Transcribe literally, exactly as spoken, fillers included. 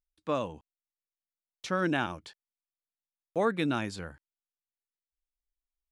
Expo. Turnout. Organizer.